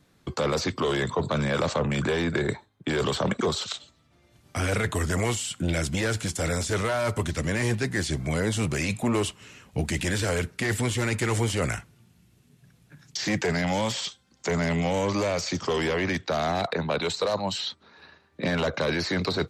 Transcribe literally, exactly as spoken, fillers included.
disfrutar la ciclovía en compañía de la familia y de, y de los amigos. A ver, recordemos las vías que estarán cerradas, porque también hay gente que se mueve en sus vehículos o que quiere saber qué funciona y qué no funciona. Sí, tenemos, tenemos la ciclovía habilitada en varios tramos. En la calle ciento setenta